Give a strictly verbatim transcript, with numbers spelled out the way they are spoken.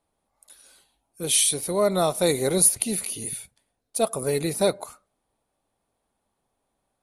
Ccetwa neɣ tagrest kifkif, d taqbaylit akk.